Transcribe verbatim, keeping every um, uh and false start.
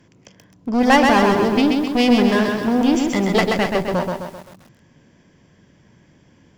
Gulai baru ubi, kuih menang, manggis and black pepper pork.